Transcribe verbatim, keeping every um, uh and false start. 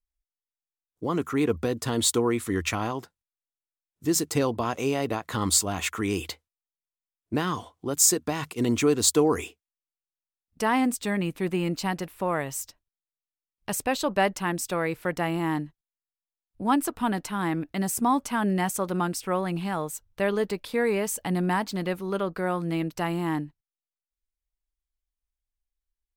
Want to create a bedtime story for your child? Visit talebot A I dot com slash create. Now, let's sit back and enjoy the story. Diane's Journey Through the Enchanted Forest. A special bedtime story for Diane. Once upon a time, in a small town nestled amongst rolling hills, there lived a curious and imaginative little girl named Diane.